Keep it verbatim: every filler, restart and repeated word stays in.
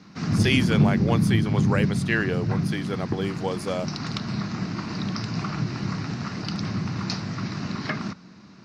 season, like one season was Rey Mysterio. One season, I believe, was uh,